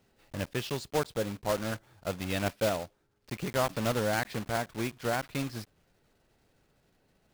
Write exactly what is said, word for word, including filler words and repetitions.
an official sports betting partner of the N F L. To kick off another action-packed week, DraftKings is